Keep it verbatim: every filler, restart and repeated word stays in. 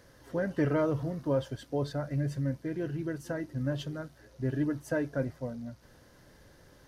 Fue enterrado junto a su esposa en el Cementerio Riverside National de Riverside, California.